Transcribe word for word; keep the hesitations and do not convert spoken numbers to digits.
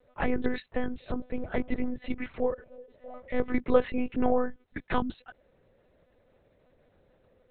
I understand something I didn't see before. Every blessing ignored becomes